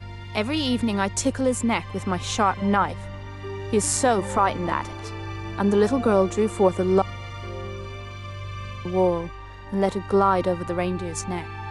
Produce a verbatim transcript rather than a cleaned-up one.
Every evening I tickle his neck with my sharp knife. He is so frightened at it. And the little girl drew forth a long wall and let it glide over the reindeer's neck.